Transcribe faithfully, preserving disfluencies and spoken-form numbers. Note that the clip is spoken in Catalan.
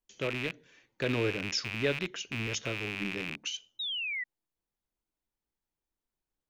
història que no eren soviètics ni estatunidencs.